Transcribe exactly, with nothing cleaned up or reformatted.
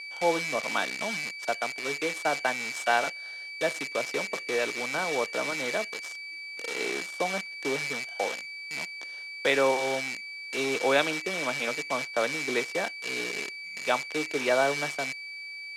joven normal, ¿no? O sea, tampoco hay que satanizar la situación porque de alguna u otra manera, pues, eh, son actitudes de un joven, ¿no? Pero, eh, obviamente, me imagino que cuando estaba en la iglesia, eh, digamos que quería dar una